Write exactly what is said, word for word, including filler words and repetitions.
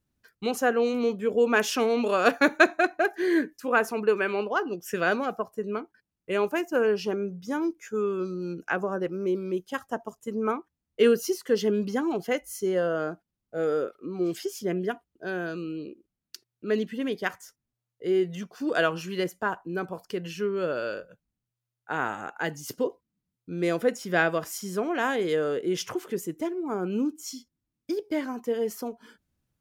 Mon salon, mon bureau, ma chambre, tout rassemblé au même endroit, donc c'est vraiment à portée de main et en fait, heu, j'aime bien que, mmh, avoir les mes mes cartes à portée de main et aussi ce que j'aime bien en fait, c'est, heu heu, mon fils, il aime bien, hem, manipuler mes cartes et du coup alors je lui laisse pas n'importe quel jeu, heu, à à dispo, mais en fait, il va avoir six ans là et heu et je trouve que c'est tellement un outil hyper intéressant